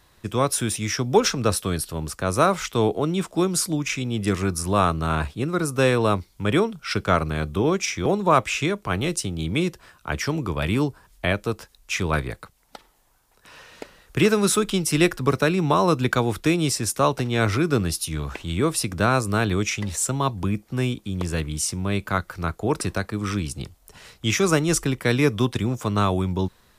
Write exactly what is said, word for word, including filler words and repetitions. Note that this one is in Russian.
ситуацию с еще большим достоинством, сказав, что он ни в коем случае не держит зла на Инверсдейла. Марион – шикарная дочь, и он вообще понятия не имеет, о чем говорил этот человек. При этом высокий интеллект Бартоли мало для кого в теннисе стал-то неожиданностью. Ее всегда знали очень самобытной и независимой как на корте, так и в жизни. Еще за несколько лет до триумфа на Уимблдоне